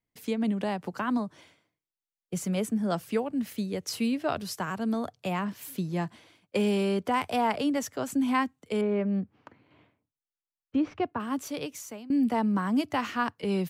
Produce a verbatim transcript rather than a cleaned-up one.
fire minutter af programmet. sms'en hedder fjorten fireogtyve, og du starter med R fire. Øh, der er en, der skriver sådan her... Øh, De skal bare til eksamen. Der er mange, der har øh,